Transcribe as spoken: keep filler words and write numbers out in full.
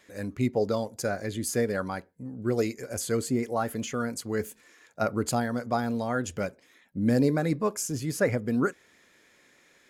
And people don't, uh, as you say there, Mike, really associate life insurance with uh, retirement by and large. But many, many books, as you say, have been written